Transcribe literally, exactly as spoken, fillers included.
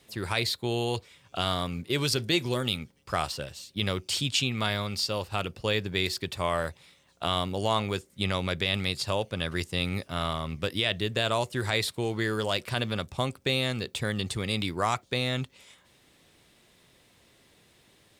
through high school. Um, it was a big learning process, you know, teaching my own self how to play the bass guitar, um, along with, you know, my bandmates' help and everything. Um, but yeah, did that all through high school. We were like kind of in a punk band that turned into an indie rock band.